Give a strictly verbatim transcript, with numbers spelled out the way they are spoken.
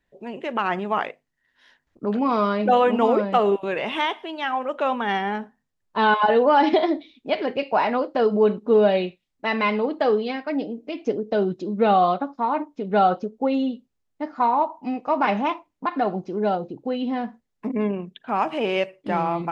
những cái bài như vậy, Đúng rồi, đời đúng nối rồi. từ để hát với nhau nữa cơ mà. À, đúng rồi. Nhất là cái quả nối từ buồn cười, mà mà nối từ nha, có những cái chữ từ chữ R nó khó, chữ R chữ Q nó khó. Ừ, có bài hát bắt đầu bằng chữ R chữ Q ha. Ừ, khó thiệt, Ừ. trời.